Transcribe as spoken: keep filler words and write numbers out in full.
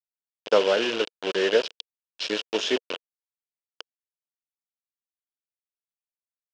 davall les voreres, si és possible.